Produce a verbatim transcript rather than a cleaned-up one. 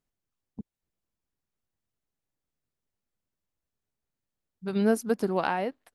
بمناسبة الوقعات،